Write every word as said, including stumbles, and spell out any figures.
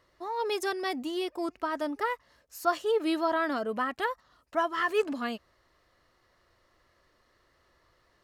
म अमेजनमा दिइएको उत्पादनका सही विवरणहरूबाट प्रभावित भएँ।